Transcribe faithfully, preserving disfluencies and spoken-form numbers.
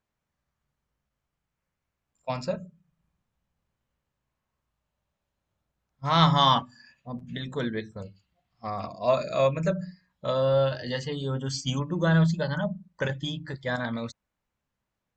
कौन सा? हाँ हाँ। हाँ, बिल्कुल बिल्कुल। हाँ और, और मतलब अ, जैसे ये जो सी ओ टू गाना उसी का था ना, प्रतीक क्या नाम है?